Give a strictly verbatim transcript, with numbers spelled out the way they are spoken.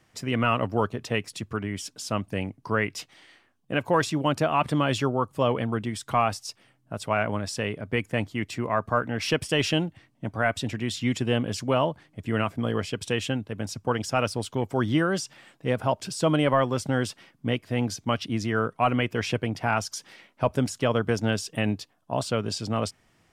to the amount of work it takes to produce something great. And of course, you want to optimize your workflow and reduce costs. That's why I want to say a big thank you to our partner, ShipStation, and perhaps introduce you to them as well. If you are not familiar with ShipStation, they've been supporting Side Hustle School for years. They have helped so many of our listeners make things much easier, automate their shipping tasks, help them scale their business. And also, this is not a